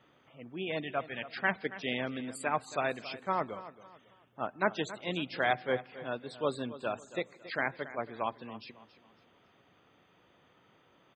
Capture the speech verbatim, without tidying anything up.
and we ended up in a traffic jam in the south side of Chicago. Uh, not just any traffic. Uh, this wasn't uh, thick traffic like is often in Chicago.